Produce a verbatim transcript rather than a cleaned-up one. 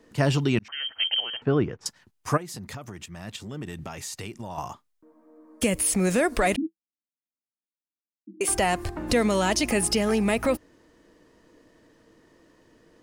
Casualty affiliates. Price and coverage match limited by state law. Get smoother, brighter step. Dermalogica's daily micro